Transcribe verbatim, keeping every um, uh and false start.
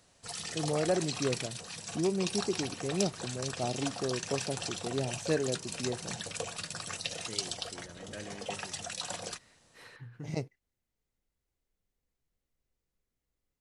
remodelar mi pieza. Y vos me dijiste que tenías como un carrito de cosas que querías hacerle a tu pieza. Sí, sí, lamentablemente sí.